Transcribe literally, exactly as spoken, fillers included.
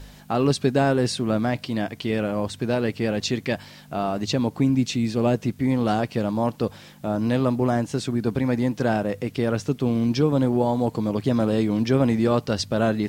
all'ospedale sulla macchina che era ospedale che era circa uh, diciamo quindici isolati più in là, che era morto uh, nell'ambulanza subito prima di entrare, e che era stato un giovane uomo, come lo chiama lei, un giovane idiota, a sparargli